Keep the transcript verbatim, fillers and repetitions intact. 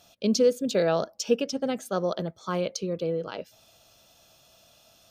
into this material, take it to the next level, and apply it to your daily life.